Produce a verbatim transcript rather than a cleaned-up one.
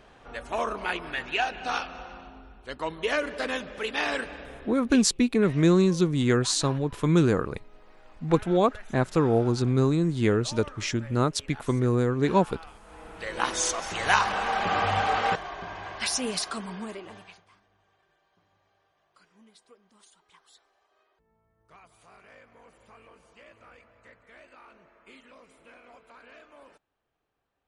de forma inmediata se convierte en el primer. We've been speaking of millions of years somewhat familiarly. But what, after all, is a million years that we should not speak familiarly of it? De la sociedad. Así es como muere la libertad. Con un estruendoso aplauso. Cazaremos a los Jedi que quedan y los derrotaremos.